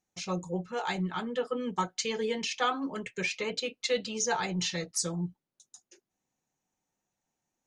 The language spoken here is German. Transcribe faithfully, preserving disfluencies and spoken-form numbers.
Gruppe einen anderen Bakterienstamm und bestätigte diese Einschätzung.